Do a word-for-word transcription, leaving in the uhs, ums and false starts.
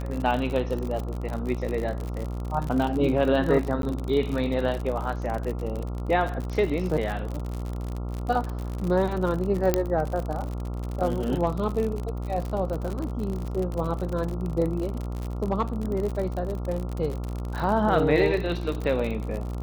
नानी घर चले जाते थे, हम भी चले जाते थे और नानी घर रहते थे, हम लोग एक महीने रह के वहां से आते थे। क्या अच्छे दिन थे यार वो। मैं नानी के घर जब जाता था तब वहाँ पे मतलब ऐसा होता था ना कि सिर्फ वहाँ पे नानी की गली है, तो वहाँ पे भी मेरे कई सारे फ्रेंड थे। हाँ हाँ, मेरे भी दोस्त लोग थे वहीं पे।